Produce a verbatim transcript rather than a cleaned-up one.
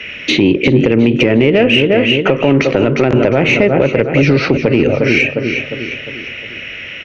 Sí, entre mitjaneres, que consta de planta baixa i quatre pisos superiors.